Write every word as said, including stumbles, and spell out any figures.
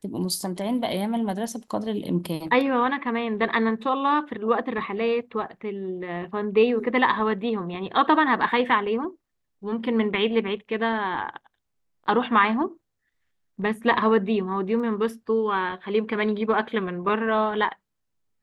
تبقوا مستمتعين بأيام المدرسة بقدر الإمكان. ايوه، وانا كمان ده انا ان شاء الله في الوقت الرحلات وقت الفان داي وكده لا هوديهم، يعني اه طبعا هبقى خايفة عليهم، ممكن من بعيد لبعيد كده اروح معاهم، بس لا هوديهم هوديهم ينبسطوا، واخليهم كمان يجيبوا اكل من بره، لا